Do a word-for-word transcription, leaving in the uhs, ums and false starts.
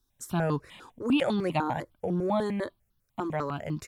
So we only got one umbrella and